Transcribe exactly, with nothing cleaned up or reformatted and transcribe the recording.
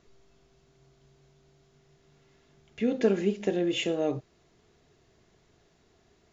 петр викторович алагуев.